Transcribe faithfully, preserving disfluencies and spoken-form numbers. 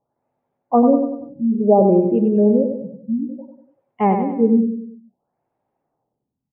on its valid in many and in